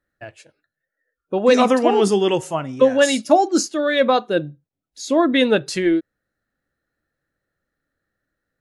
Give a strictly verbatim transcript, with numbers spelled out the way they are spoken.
action. But when the other told, one was a little funny. But yes. when he told the story about the sword being the tooth,